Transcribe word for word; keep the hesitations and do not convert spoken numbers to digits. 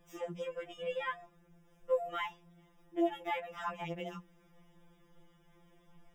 เสื่อมพิมพ์วันนี้หรือยังรู้ไหมเรื่องนั้นกลายเป็นข่าวใหญ่ไปแล้ว